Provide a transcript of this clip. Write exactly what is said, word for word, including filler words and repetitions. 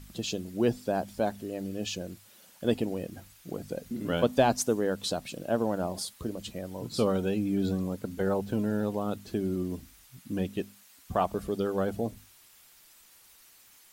competition with that factory ammunition, and they can win with it. Right. But that's the rare exception. Everyone else pretty much hand loads. So are they using like a barrel tuner a lot to make it proper for their rifle?